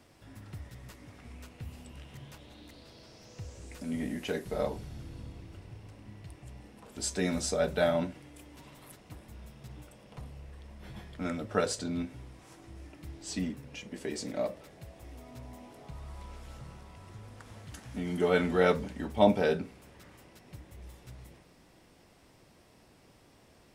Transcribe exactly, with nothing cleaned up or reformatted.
And you get your check valve. The stainless side down. And then the Preston seat should be facing up. You can go ahead and grab your pump head.